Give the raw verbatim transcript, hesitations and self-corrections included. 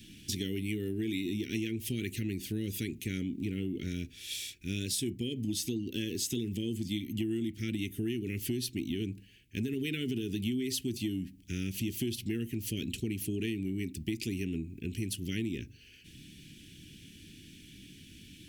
ago when you were really a young fighter coming through. I think um, you know uh, uh, Sir Bob was still uh, still involved with you, your early part of your career when I first met you, and and then I went over to the U S with you uh, for your first American fight in twenty fourteen. We went to Bethlehem in, in Pennsylvania.